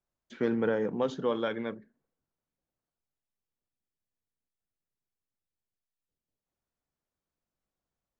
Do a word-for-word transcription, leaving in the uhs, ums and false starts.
في المراية مصري ولا أجنبي؟